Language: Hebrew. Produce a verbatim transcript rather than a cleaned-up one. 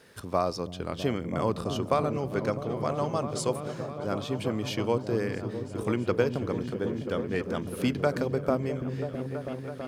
החווה הזאת של האנשים היא מאוד חשובה לנו, וגם כמובן לאומן, בסוף זה אנשים שהם ישירות יכולים לדבר איתם, גם לקבל איתם פידבק הרבה פעמים.